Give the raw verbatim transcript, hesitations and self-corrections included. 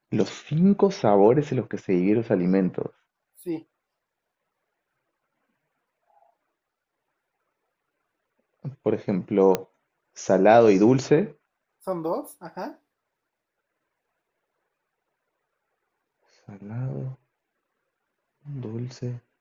Los cinco sabores en los que se dividen los alimentos. Sí, Por ejemplo, salado y dulce, son dos, ajá. salado, dulce.